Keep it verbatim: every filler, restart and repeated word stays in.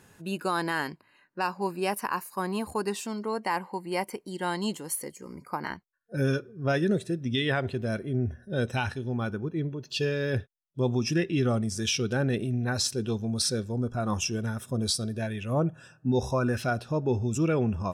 بیگانن و هویت افغانی خودشون رو در هویت ایرانی جستجو میکنن. و یه نکته دیگه هم که در این تحقیق اومده بود این بود که با وجود ایرانیزه شدن این نسل دوم و سوم پناهجویان افغانستانی در ایران، مخالفت‌ها با حضور اونها